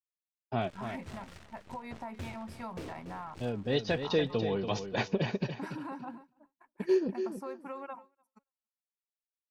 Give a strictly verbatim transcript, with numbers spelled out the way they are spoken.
はい。はい、なんかこういう体験をしようみたいな。えめちゃくちゃいいと思います。なんかそういうプログラム